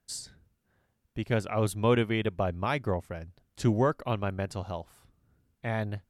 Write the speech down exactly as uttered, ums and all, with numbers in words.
because I was motivated by my girlfriend to work on my mental health. And